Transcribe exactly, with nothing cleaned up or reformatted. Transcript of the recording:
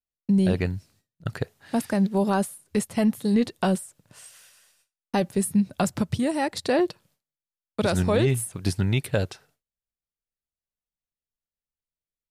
Nee. Okay. Ich weiß gar nicht, woraus ist Hänsel nicht aus Halbwissen, aus Papier hergestellt? Oder aus Holz? Ich habe das noch nie gehört.